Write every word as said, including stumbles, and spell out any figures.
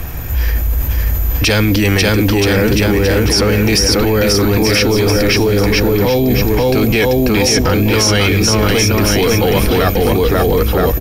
Jam game, jam game, jam game. So in this tutorial, I'm going to show you, to show you, to show you how to get this on nine twenty-four hour clock.